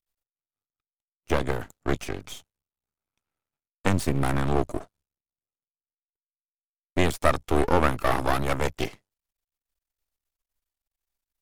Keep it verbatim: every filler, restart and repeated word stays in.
Jagger Richards. Ensimmäinen luku. Mies tarttui ovenkahvaan ja veti.